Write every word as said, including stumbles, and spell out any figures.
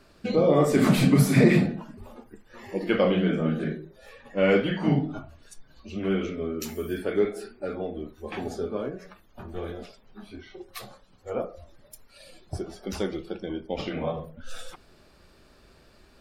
Je sais pas, hein, c'est vous qui bossez. En tout cas, parmi mes invités. Euh, du coup, je me, je, me, je me défagote avant de pouvoir commencer à parler. De rien, c'est chaud. Voilà. C'est, c'est comme ça que je traite mes vêtements chez moi.